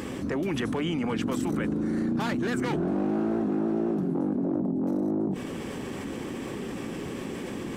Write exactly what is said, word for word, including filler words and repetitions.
te unge pe inimă și pe suflet. Hai, let's go!